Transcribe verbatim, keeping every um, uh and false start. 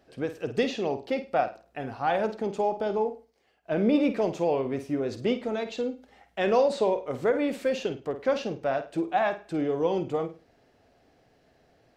with additional kick pad and hi-hat control pedal, a MIDI controller with U S B connection, and also a very efficient percussion pad to add to your own drum.